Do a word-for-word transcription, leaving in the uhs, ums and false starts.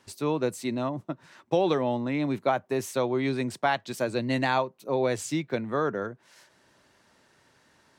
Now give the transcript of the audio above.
tool that's, you know, polar only. And we've got this, so we're using SPAT just as an in-out O S C converter.